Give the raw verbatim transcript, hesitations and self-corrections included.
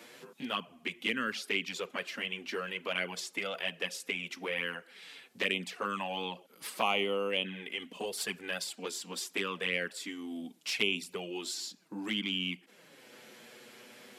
not beginner stages of my training journey, but I was still at that stage where that internal fire and impulsiveness was, was still there to chase those really